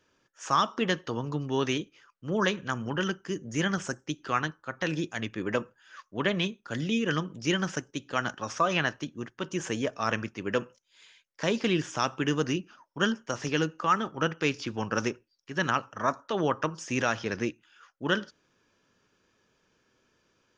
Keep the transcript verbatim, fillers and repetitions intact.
சாப்பிடத் துவங்கும் போதே மூளை நம் உடலுக்கு ஜீரண சக்திக்கான கட்டளையை அனுப்பிவிடும். உடனே கல்லீரலும் ஜீரண சக்திக்கான ரசாயனத்தை உற்பத்தி செய்ய ஆரம்பித்துவிடும். கைகளில் சாப்பிடுவது உடல் தசைகளுக்கான உடற்பயிற்சி போன்றது. இதனால் இரத்த ஓட்டம் சீராகிறது. உடல்